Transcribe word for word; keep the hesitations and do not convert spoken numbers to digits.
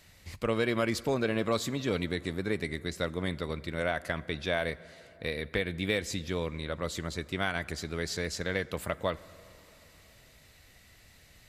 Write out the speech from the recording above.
Proveremo a rispondere nei prossimi giorni, perché vedrete che questo argomento continuerà a campeggiare eh, per diversi giorni la prossima settimana, anche se dovesse essere eletto fra qualche